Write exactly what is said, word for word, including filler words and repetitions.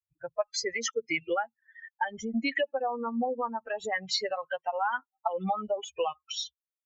que pot ser discutible, ens indica però una molt bona presència del català al món dels blogs.